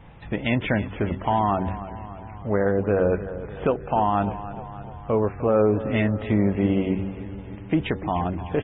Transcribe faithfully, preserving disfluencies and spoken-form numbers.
to the entrance to the pond, where the silt pond overflows into the feature pond,